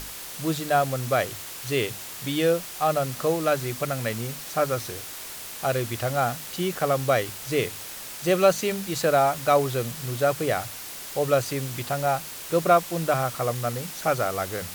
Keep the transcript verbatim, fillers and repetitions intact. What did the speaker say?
बुजिना मोनबाय जे बियो आनन्दखौ लाजि फोनांनायनि साजासो आरो बिथाङा थि खालामबाय जे जेब्लासिम इसोरआ गावजों नुजाफैया अब्लासिम बिथाङा गोब्राब उनदाहा खालामनानै साजा लागोन।